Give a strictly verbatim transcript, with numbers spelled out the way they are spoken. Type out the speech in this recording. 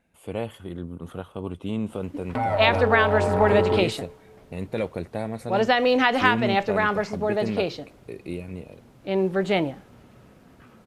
فراخ الفراخ فيها بروتين فانت انت After Brown versus Board of Education. يعني انت لو كلتها مثلا What does that mean had to happen after Brown versus Board of Education? يعني in Virginia.